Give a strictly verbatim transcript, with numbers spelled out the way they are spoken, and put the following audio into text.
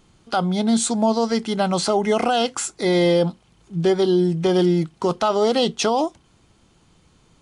también en su modo de Tiranosaurio Rex, eh, desde, el, desde el costado derecho.